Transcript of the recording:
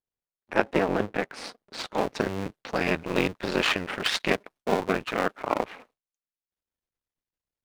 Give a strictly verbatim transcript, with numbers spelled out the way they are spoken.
At the Olympics, Skoltin played lead position for skip Olga Jarkov.